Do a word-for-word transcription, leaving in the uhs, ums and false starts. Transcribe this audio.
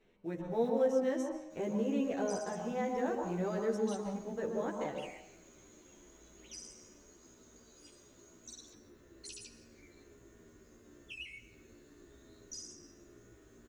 with homelessness and needing a, a hand up, you know, and there's a lot of people that want that.